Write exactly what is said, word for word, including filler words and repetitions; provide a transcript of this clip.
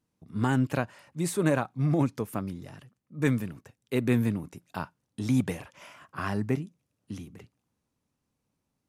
mantra vi suonerà molto familiare. Benvenute e benvenuti a Liber, alberi, libri.